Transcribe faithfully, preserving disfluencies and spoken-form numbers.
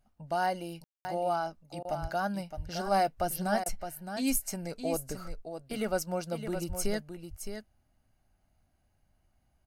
Бали, Гоа и Панганы, желая познать истинный отдых. Или, возможно, были те,